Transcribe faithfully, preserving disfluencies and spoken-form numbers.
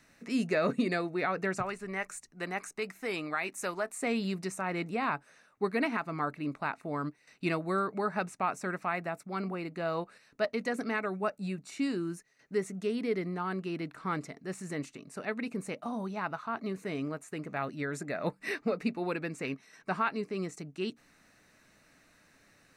The ego, you know, we there's always the next the next big thing, right? So let's say you've decided, yeah, we're going to have a marketing platform. You know, we're we're HubSpot certified. That's one way to go. But it doesn't matter what you choose, this gated and non-gated content. This is interesting. So everybody can say, oh, yeah, the hot new thing. Let's think about years ago, what people would have been saying. The hot new thing is to gate